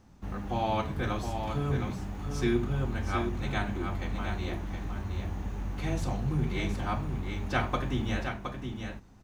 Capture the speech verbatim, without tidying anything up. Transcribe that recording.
พอถ้าเกิดเราเพิ่มซื้อเพิ่มนะครับในการดูดไขมันเนี่ยแค่สองหมื่นเองครับจากปกติเนี่ยจากปกติเนี่ย